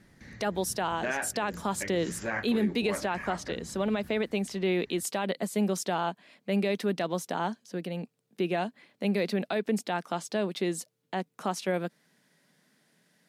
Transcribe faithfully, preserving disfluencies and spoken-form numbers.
double stars, that star clusters, exactly even bigger star happened. clusters. So one of my favorite things to do is start at a single star, then go to a double star, so we're getting bigger, then go to an open star cluster, which is a cluster of a